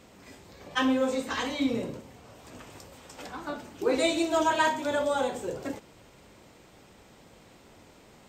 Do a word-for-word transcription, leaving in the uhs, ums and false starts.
আমি রশি সারি নেই ওইটাই কিন্তু আমার লাত্তি মেরে বড় রাখছে